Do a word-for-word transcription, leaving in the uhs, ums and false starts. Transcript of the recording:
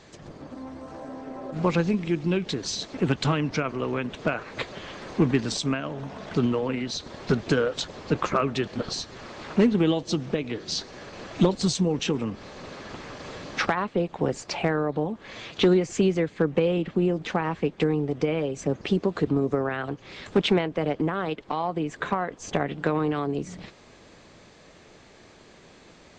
What I think you'd notice if a time traveller went back would be the smell, the noise, the dirt, the crowdedness. I think there'd be lots of beggars, lots of small children. Traffic was terrible. Julius Caesar forbade wheeled traffic during the day so people could move around, which meant that at night all these carts started going on these